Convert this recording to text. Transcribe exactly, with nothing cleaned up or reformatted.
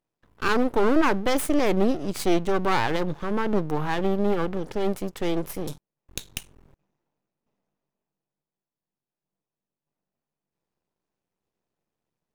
Àrùn kòrónà bẹ́ sílẹ̀ ní ìṣèjọba ààrẹ Muhammadu Buhari ní ọdún twenty twenty.